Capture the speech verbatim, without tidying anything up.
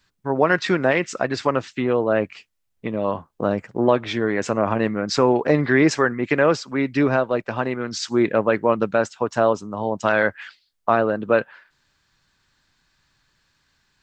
For one or two nights, I just want to feel like, you know, like luxurious on our honeymoon. So in Greece, we're in Mykonos, we do have like the honeymoon suite of like one of the best hotels in the whole entire island. But